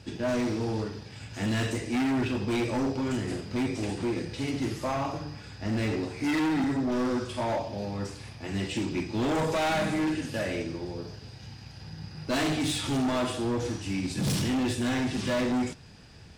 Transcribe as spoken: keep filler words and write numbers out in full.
today, Lord, and that the ears will be open and the people will be attentive, Father, and they will hear your word taught, Lord, and that you'll be glorified here today, Lord. Thank you so much, Lord, for Jesus. And in his name today we